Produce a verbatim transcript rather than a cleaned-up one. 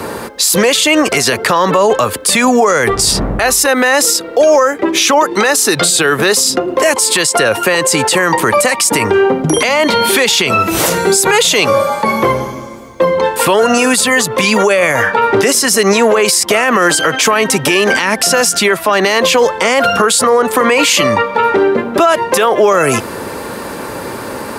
Smishing is a combo of two words, S M S or short message service. That's just a fancy term for texting. And phishing. Smishing. Phone users, beware. This is a new way scammers are trying to gain access to your financial and personal information. But don't worry.